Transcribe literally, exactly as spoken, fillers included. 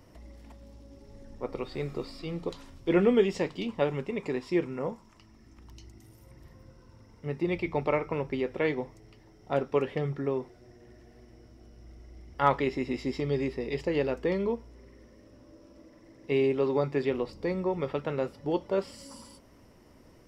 cuatrocientos cinco. Pero no me dice aquí. A ver, me tiene que decir, ¿no? Me tiene que comparar con lo que ya traigo. A ver, por ejemplo... Ah, ok, sí, sí, sí, sí me dice. Esta ya la tengo. Eh, los guantes ya los tengo. Me faltan las botas.